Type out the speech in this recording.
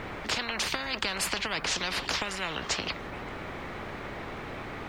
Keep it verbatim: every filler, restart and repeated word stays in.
can infer against the direction of causality.